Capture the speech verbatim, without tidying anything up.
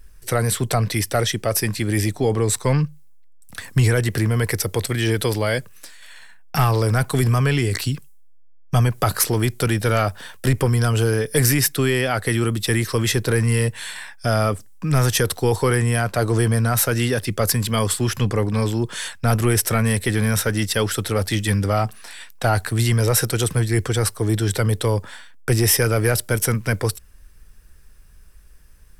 strane sú tam tí starší pacienti v riziku obrovskom. My ich radi príjmeme, keď sa potvrdí, že je to zlé. Ale na COVID máme lieky. Máme Paxlovid, ktorý teda pripomínam, že existuje a keď urobíte rýchlo vyšetrenie na začiatku ochorenia, tak ho vieme nasadiť a tí pacienti majú slušnú prognózu. Na druhej strane, keď ho nenasadíte a už to trvá týždeň, dva, tak vidíme zase to, čo sme videli počas covidu, že tam je to päťdesiat a viac percentné post-